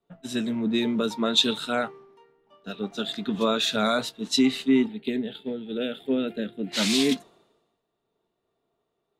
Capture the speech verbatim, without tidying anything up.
זה לימודים בזמן שלך, אתה לא צריך לקבוע שעה ספציפית וכן יכול ולא יכול, אתה יכול תמיד.